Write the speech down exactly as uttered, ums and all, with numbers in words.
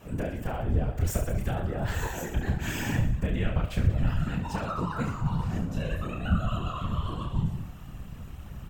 dall'Italia, prestata all'Italia, da lì a Barcellona. Ciao a tutti.